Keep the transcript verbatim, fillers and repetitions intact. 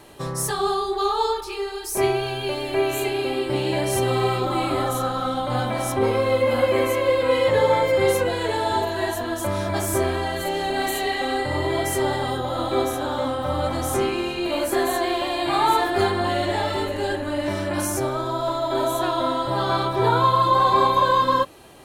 So won't you sing, sing me a song, me a song of the spirit, of the spirit of Christmas, of Christmas, a simple song, song for the season of goodwill, of goodwill, a song, a song of love.